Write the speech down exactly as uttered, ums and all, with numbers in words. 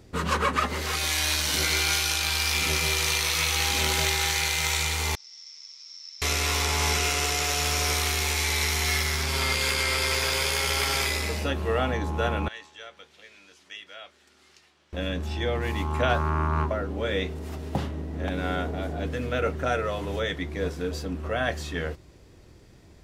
Looks like Veronica's done a nice job of cleaning this babe up. And she already cut part way. And uh, I, I didn't let her cut it all the way because there's some cracks here.